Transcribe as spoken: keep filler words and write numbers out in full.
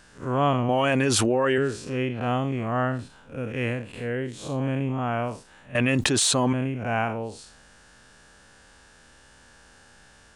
Mo and his warriors laid down the arms that they had carried so many miles and into so many battles.